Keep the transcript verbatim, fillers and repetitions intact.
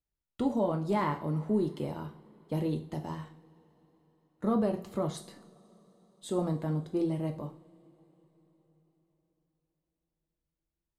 Tuhoon jää on huikeaa ja riittävää. Robert Frost, suomentanut Ville Repo.